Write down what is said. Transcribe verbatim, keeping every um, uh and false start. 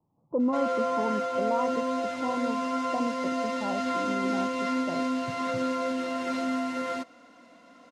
The Mojave forms the largest fraternal benefit society in the United States.